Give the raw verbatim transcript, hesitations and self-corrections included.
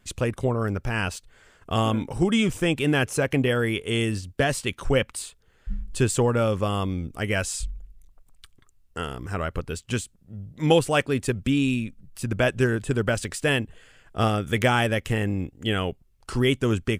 He's played corner in the past. Um, who do you think in that secondary is best equipped to sort of, um, I guess, um, how do I put this? Just most likely to be to the be- their, to their best extent, uh, the guy that can, you know, create those big